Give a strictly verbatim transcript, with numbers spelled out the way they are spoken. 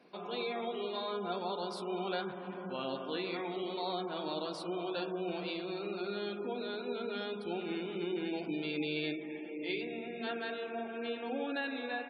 أطيعوا الله ورسوله وأطيعوا الله ورسوله إن كنتم مؤمنين إنما المؤمنون الذين